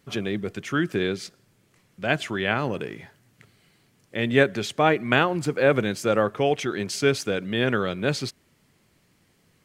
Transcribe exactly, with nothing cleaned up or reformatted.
but the truth is, that's reality. And yet, despite mountains of evidence that our culture insists that men are unnecessary,